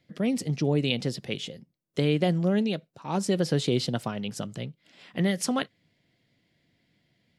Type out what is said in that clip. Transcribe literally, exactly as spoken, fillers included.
Brains enjoy the anticipation. They then learn the positive association of finding something, and then it's somewhat